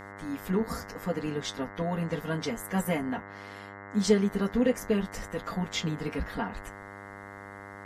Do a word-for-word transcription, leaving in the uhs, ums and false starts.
Die Flucht von der Illustratorin der Francesca Senna, ist ein Literaturexperte, der Kurt Schneider, erklärt.